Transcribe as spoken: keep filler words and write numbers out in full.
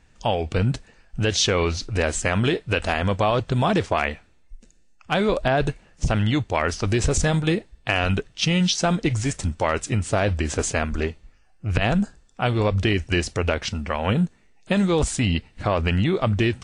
opened that shows the assembly that I am about to modify. I will add some new parts to this assembly and change some existing parts inside this assembly. Then I will update this production drawing, and we'll see how the new update